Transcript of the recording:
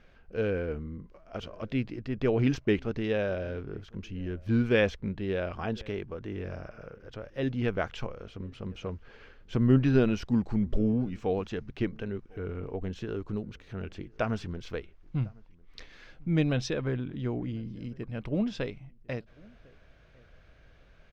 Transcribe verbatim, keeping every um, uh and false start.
Øhm, altså, og det, det, det er over hele spektret. Det er, skal man sige, hvidvasken, det er regnskaber, det er altså alle de her værktøjer, som, som, som, som myndighederne skulle kunne bruge i forhold til at bekæmpe den øh, organiserede økonomiske kriminalitet. Der er man simpelthen svag. Mm. Men man ser vel jo i, i den her dronesag, at